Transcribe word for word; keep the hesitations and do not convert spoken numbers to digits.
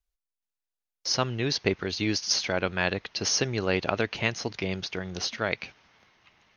Some newspapers used Strat-O-Matic to simulate other cancelled games during the strike.